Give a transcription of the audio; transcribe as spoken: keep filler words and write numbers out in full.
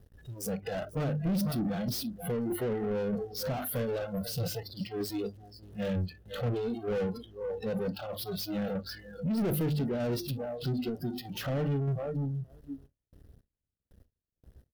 things like that. But these two guys, forty-four-year-old Scott Fairlamb of Sussex, New Jersey, and twenty-eight-year-old Devlin Thompson of Seattle, these are the first two guys to plead guilty to charging